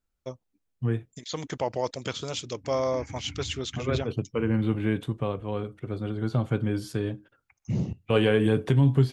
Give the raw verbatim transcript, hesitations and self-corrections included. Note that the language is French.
Oui. Il me semble que par rapport à ton personnage, ça doit pas. Enfin, je sais pas si tu vois ce que Ah je veux ouais, dire. t'achètes pas les mêmes objets et tout par rapport aux personnages que ça, en fait, mais c'est. Genre, il y a, il y a tellement de